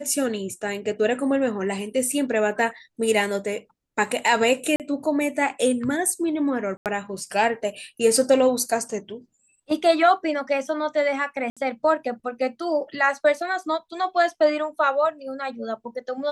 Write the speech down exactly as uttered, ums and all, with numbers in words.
perfeccionista, en que tú eres como el mejor, la gente siempre va a estar mirándote para que a ver que tú cometas el más mínimo error para juzgarte y eso te lo buscaste tú. Y que yo opino que eso no te deja crecer. ¿Por qué? Porque tú, las personas, no, tú no puedes pedir un favor ni una ayuda, porque todo el mundo